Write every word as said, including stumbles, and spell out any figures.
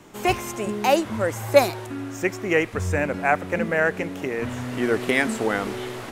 sixty-eight percent. sixty-eight percent of African American kids either can't swim